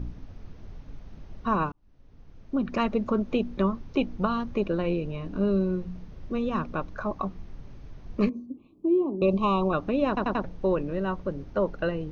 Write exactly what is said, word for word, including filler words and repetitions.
ค่ะเหมือนกลายเป็นคนติดเนาะติดบ้านติดอะไรอย่างเงี้ยเออไม่อยากแบบเข้าออกไม่อยากเดินทางแบบไม่อยากแบบฝนเวลาฝนตกอะไร